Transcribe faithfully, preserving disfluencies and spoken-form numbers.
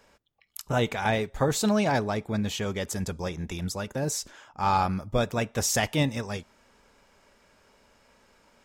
Like, I personally, I like when the show gets into blatant themes like this. Um, but like the second it like